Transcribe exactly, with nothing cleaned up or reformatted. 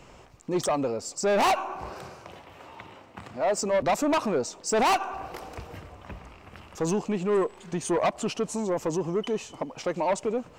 Nichts anderes. Set hart. Ja, ist in Ordnung. Dafür machen wir es. Set hart. Versuch nicht nur dich so abzustützen, sondern versuche wirklich, streck mal aus bitte.